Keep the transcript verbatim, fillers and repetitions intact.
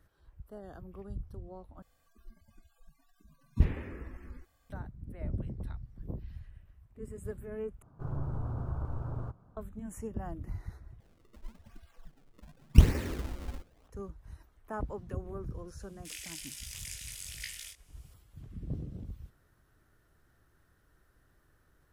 There I'm going to walk on that very top. This is the very top of New Zealand, to top of the world also next time.